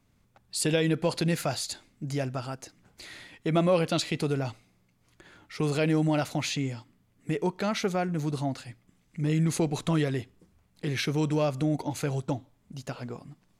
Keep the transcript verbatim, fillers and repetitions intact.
C'est là une porte néfaste, dit Albarat, et ma mort est inscrite au-delà. J'oserais néanmoins la franchir, mais aucun cheval ne voudra entrer. Mais il nous faut pourtant y aller, et les chevaux doivent donc en faire autant, dit Aragorn.